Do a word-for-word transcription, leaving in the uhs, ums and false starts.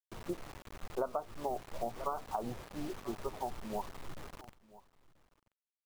L'abattement prend fin à l'issue de soixante mois.